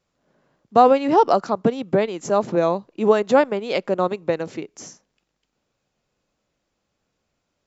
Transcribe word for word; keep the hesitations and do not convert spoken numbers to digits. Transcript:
but when you help a company brand itself well it will enjoy many economic benefits